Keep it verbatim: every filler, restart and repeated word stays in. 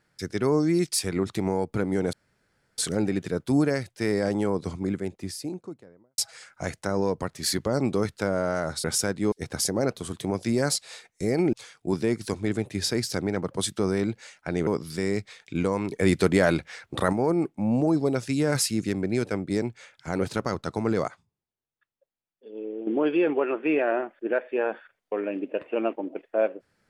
Sederovich, el último Premio Nacional de Literatura este año dos mil veinticinco, que además ha estado participando esta aniversario esta semana, estos últimos días, en U D E C dos mil veintiséis, también a propósito del aniversario de LOM Editorial. Ramón, muy buenos días y bienvenido también a nuestra pauta. ¿Cómo le va? Eh, muy bien, buenos días. Gracias por la invitación a conversar